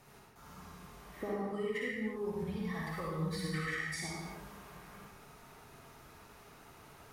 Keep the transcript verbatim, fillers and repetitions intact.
返回真木洛梅塔特隆所属上校。